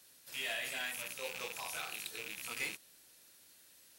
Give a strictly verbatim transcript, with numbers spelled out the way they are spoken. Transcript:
Yeah, and guys, like they'll, they'll pop out. It'll be okay.